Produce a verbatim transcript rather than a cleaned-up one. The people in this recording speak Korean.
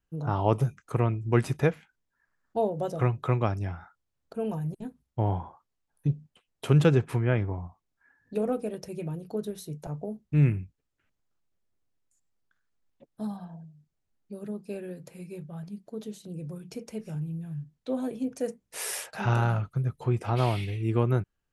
아, 얻은 그런 멀티탭? 어, 맞아. 그런 그런 거 아니야. 그런 거 아니야? 어. 이 전자제품이야, 이거. 여러 개를 되게 많이 꽂을 수 있다고? 음. 아, 여러 개를 되게 많이 꽂을 수 있는 게 멀티탭이 아니면 또 한 힌트 간단한. 아, 근데 거의 다 나왔네. 이거는